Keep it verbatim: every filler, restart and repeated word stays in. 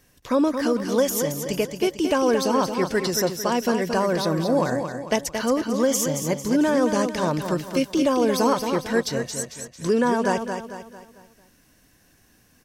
Promo code LISTEN to get fifty dollars off your purchase of five hundred dollars or more. That's code LISTEN at Blue Nile dot com for fifty dollars off your purchase. Blue Nile dot com.